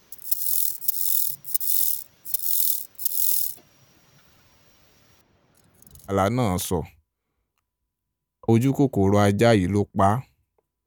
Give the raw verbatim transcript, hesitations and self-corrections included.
àlá náà sọ. Ojú kòkòrò ajá yìí ló pa á.